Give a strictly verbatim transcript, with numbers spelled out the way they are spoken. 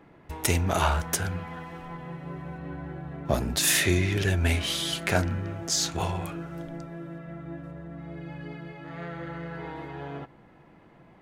dem Atem und fühle mich ganz wohl.